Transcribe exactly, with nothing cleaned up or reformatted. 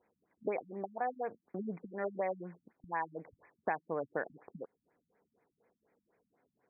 They are not a regenerative ag specialist or expert.